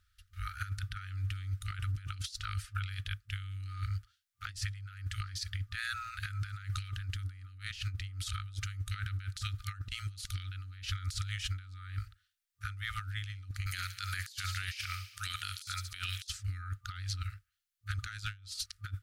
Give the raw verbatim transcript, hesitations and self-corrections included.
uh, at the time doing quite a bit of stuff related to um, I C D nine to I C D ten, and then I got into the innovation team, so I was doing quite a bit. So our team was called Innovation and Solution Design, and we were really looking at the next generation products and builds for Kaiser. And Kaiser is, at